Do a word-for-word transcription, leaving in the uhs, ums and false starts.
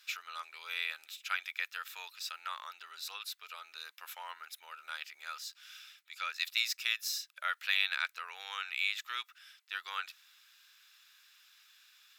them along the way, and trying to get their focus on not on the results but on the performance more than anything else. Because if these kids are playing at their own age group, they're going to